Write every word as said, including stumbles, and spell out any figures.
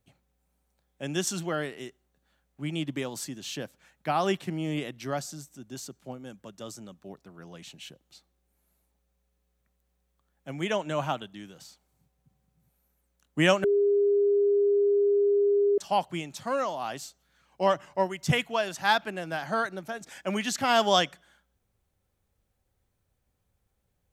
And this is where it, we need to be able to see the shift. Godly community addresses the disappointment but doesn't abort the relationships. And we don't know how to do this. We don't know talk, we internalize, or or we take what has happened and that hurt and offense, and we just kind of like